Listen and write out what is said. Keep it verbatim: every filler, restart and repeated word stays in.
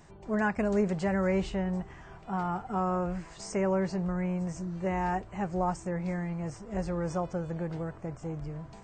We're not going to leave a generation uh, of sailors and Marines that have lost their hearing as, as a result of the good work that they do.